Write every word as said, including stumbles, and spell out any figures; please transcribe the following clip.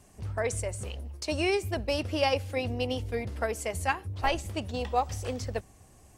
Processing. To use the B P A-free mini food processor, place the gearbox into the